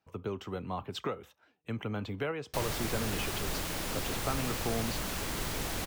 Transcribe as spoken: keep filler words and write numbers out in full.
the build-to-rent market's growth, implementing various policies and initiatives, such as planning reforms,